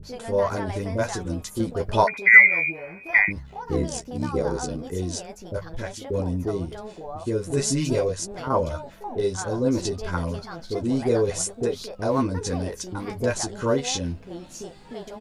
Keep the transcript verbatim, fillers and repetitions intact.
for anything better than to keep the pot is egoism, is a pathetic one indeed. Because this egoist power is a limited power, but the egoistic element in it and the desecration